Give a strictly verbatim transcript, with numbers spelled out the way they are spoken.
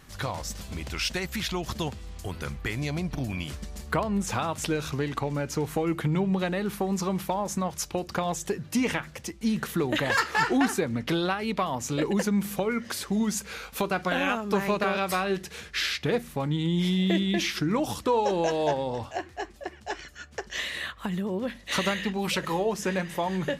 Cast mit der Steffi Schluchter und dem Benjamin Bruni. Ganz herzlich willkommen zur Folge Nummer elf von unserem Fasnachts-Podcast, direkt eingeflogen aus dem Gleibasel, aus dem Volkshaus von der Bretter oh von dieser Gott. Welt, Stefanie Schluchter. Hallo. Ich dachte, du brauchst einen grossen Empfang